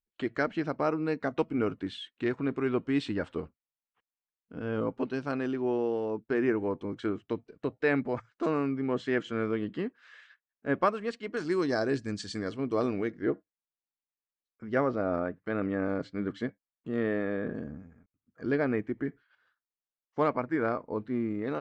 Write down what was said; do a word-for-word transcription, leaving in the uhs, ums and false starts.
και κάποιοι θα πάρουν κατόπιν εορτής και έχουν προειδοποιήσει γι' αυτό. Ε, οπότε θα είναι λίγο περίεργο το, ξέρω, το, το tempo των δημοσιεύσεων εδώ και εκεί. Ε, πάντως, μιας και είπες λίγο για Resident σε συνδυασμό με το Alan Wake δύο, διάβαζα εκεί πέρα μια συνέντευξη και λέγανε οι τύποι φορά παρτίδα ότι ένα